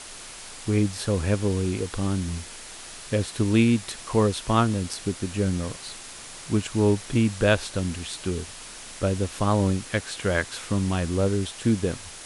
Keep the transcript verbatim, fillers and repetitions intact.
weighed so heavily upon me as to lead to correspondence with the generals, which will be best understood by the following extracts from my letters to them